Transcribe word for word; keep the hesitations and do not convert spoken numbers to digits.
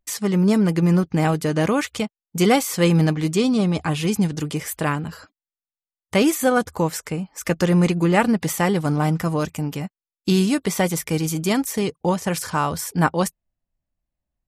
записывали мне многоминутные аудиодорожки, делясь своими наблюдениями о жизни в других странах. Таис Золотковской, с которой мы регулярно писали в онлайн-коворкинге, и ее писательской резиденции Authors House на острове